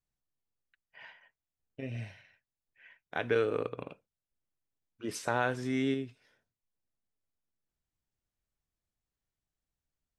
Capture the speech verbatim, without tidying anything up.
Eh, aduh, bisa sih.